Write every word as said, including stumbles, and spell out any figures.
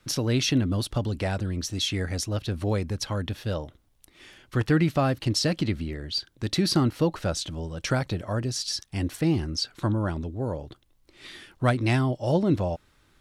Cancellation of most public gatherings this year has left a void that's hard to fill. For thirty-five consecutive years, the Tucson Folk Festival attracted artists and fans from around the world. Right now, all involved